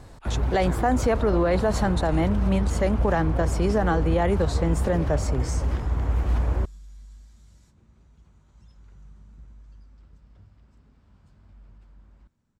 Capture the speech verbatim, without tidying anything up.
La instància produeix l'assentament mil cent quaranta-sis en el diari dos-cents trenta-sis.